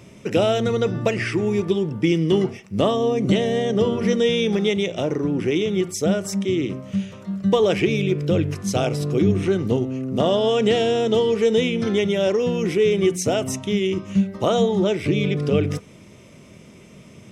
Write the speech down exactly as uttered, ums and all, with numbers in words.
Ганом на большую глубину, но не нужны мне ни оружие, ни цацки. Положили б только царскую жену, но не нужны мне ни оружие, ни цацки. Положили б только